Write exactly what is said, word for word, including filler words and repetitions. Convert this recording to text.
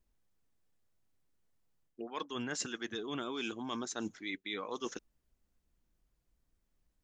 وبرضه الناس اللي بيضايقونا قوي اللي هم مثلا في بيقعدوا في